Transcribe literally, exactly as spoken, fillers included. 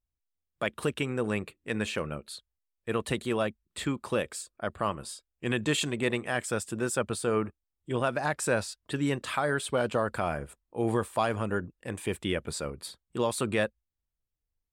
by clicking the link in the show notes. It'll take you like two clicks, I promise. In addition to getting access to this episode, you'll have access to the entire Swag archive, over five hundred fifty episodes. You'll also get